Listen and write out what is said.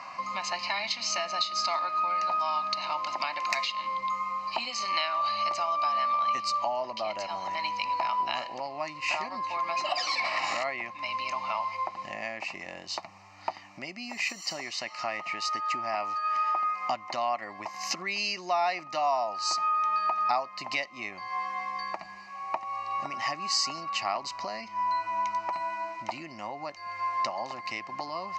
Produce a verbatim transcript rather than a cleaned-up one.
My psychiatrist says I should start recording a log to help with my depression. He doesn't know. It's all about Emily. It's all about Emily. I can't tell him anything about that. Well, why you shouldn't? I'll record myself. Where are you? Maybe it'll help. There she is. Maybe you should tell your psychiatrist that you have a daughter with three live dolls out to get you. I mean, have you seen Child's Play? Do you know what dolls are capable of?